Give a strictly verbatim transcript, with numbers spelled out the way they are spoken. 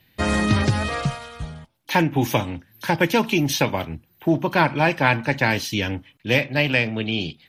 ท่านผู้ฟังข้าพเจ้ากิ่งสวรรค์ผู้ประกาศรายการกระจายเสียงและในแรงมื้อนี้